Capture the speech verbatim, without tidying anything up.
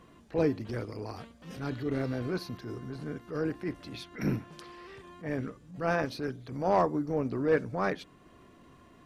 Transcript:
played together a lot, and I'd go down there and listen to them. It was in the early fifties. And Brian said, tomorrow we're going to the Red and Whites.